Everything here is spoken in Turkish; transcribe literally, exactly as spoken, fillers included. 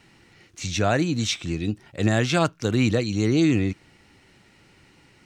ticari ilişkilerin enerji hatlarıyla ileriye yönelik